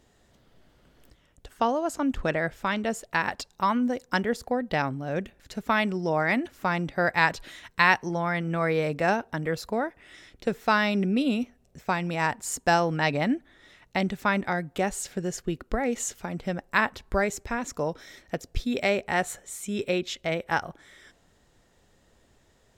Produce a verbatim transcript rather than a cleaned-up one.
To follow us on Twitter, find us at on the underscore download. To find Lauren, find her at at Lauren Noriega underscore. To find me, find me at Spell Megan. And to find our guest for this week, Bryce, find him at Bryce Paschal. That's P A S C H A L.